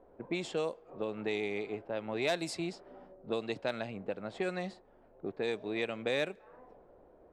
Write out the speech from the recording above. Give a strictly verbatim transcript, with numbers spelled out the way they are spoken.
El piso donde está hemodiálisis, donde están las internaciones, que ustedes pudieron ver.